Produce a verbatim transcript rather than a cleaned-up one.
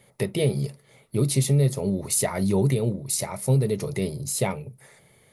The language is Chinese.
的电影，尤其是那种武侠有点武侠风的那种电影，像